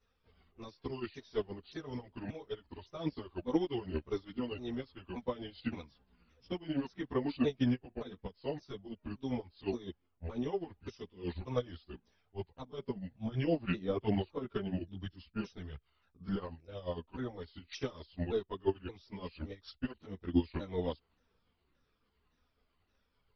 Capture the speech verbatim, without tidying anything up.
На строящихся в аннексированном Крыму электростанциях оборудование, произведенное немецкой компанией Siemens. Чтобы немецкие промышленники не попали под санкции, был придуман целый маневр, пишут журналисты. Вот об этом маневре и о том, насколько они могут быть успешными для э, Крыма сейчас, мы поговорим с нашими экспертами, приглашаем вас.